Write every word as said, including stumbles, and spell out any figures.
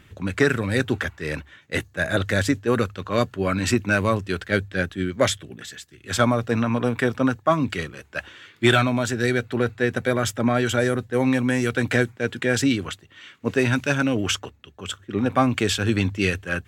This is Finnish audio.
Kun me kerromme etukäteen, että älkää sitten odottakaa apua, niin sitten nämä valtiot käyttäytyy vastuullisesti. Ja samalla me olemme kertoneet pankeille, että viranomaiset eivät tule teitä pelastamaan, jos ajaudutte ongelmiin, joten käyttäytykää siivosti. Mutta eihän tähän ole uskottu, koska kyllä ne pankeissa hyvin tietää, että